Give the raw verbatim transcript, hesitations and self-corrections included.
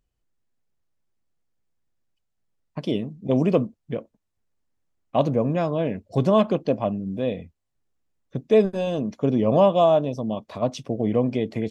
하긴. 근데 우리도 명, 나도 명량을 고등학교 때 봤는데 그때는 그래도 영화관에서 막 다 같이 보고 이런 게 되게